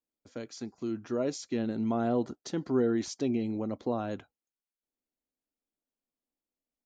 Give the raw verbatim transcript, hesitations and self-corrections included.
Side effects include dry skin and mild, temporary stinging when applied.